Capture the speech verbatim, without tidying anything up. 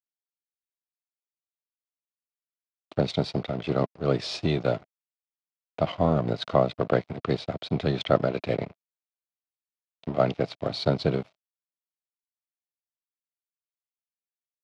For instance, sometimes you don't really see the, the harm that's caused by breaking the precepts until you start meditating. The mind gets more sensitive.